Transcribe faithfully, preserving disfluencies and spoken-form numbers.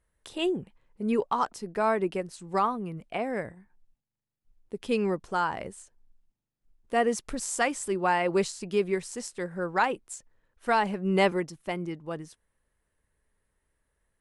"King, and you ought to guard against wrong and error." The king replies, "That is precisely why I wish to give your sister her rights, for I have never defended what is